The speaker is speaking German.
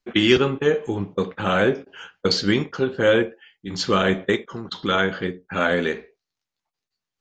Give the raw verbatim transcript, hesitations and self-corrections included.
Der Bierende unterteilt das Winkelfeld in zwei deckungsgleiche Teile.